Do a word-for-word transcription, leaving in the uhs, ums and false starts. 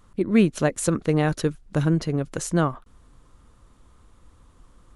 It reads like something out of The Hunting of the Snark.